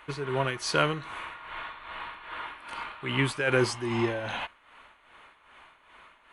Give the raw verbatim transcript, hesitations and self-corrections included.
Visit one eighty-seven. We use that as the uh,